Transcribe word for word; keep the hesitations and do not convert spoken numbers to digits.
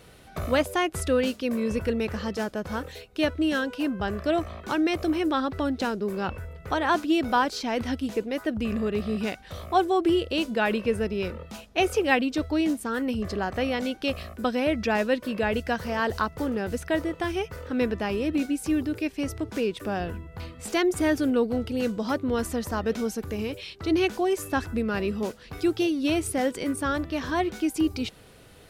West side story के musical में कहा जाता था कि अपनी आंखें बंद करो और मैं तुम्हें वहां पहुंचा दूंगा, और अब ये बात शायद हकीकत में तब्दील हो रही है, और वो भी एक गाड़ी के जरिए। ऐसी गाड़ी जो कोई इंसान नहीं चलाता, यानी कि बगैर ड्राइवर की गाड़ी का ख्याल आपको नर्वस कर देता है? हमें बताइए बीबीसी उर्दू के फेसबुक पेज पर। स्टेम सेल्स उन लोगों के लिए बहुत मुअस्सर साबित हो सकते हैं जिन्हें कोई सख्त बीमारी हो, क्योंकि ये सेल्स इंसान के हर किसी टिश्यू